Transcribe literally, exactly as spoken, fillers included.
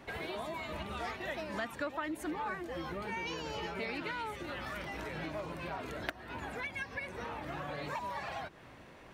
Let's go find some more. There you go.